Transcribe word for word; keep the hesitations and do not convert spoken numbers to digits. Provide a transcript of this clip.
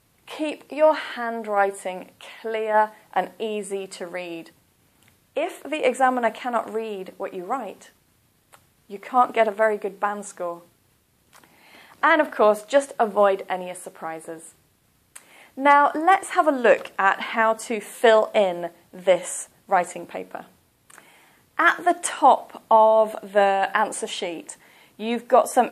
Keep your handwriting clear and easy to read. If the examiner cannot read what you write, you can't get a very good band score. And of course, just avoid any surprises. Now, let's have a look at how to fill in this writing paper. At the top of the answer sheet, you've got some